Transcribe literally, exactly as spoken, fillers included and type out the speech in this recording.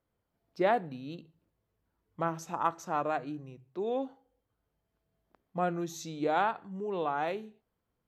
Jadi masa aksara ini tuh manusia mulai